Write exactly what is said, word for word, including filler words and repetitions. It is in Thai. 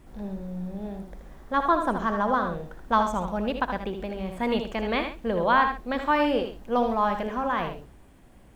อืมแล้วความสัมพันธ์ระหว่างเราสองคนนี่ปกติเป็นยังไงสนิทกันไหมหรือว่าไม่ค่อยลงรอยกันเท่าไหร่